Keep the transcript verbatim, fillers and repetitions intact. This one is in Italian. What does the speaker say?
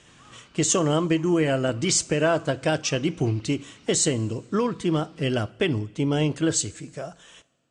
che sono ambedue alla disperata caccia di punti, essendo l'ultima e la penultima in classifica.